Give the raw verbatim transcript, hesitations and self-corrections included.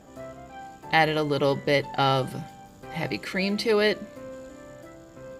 Added a little bit of heavy cream to it.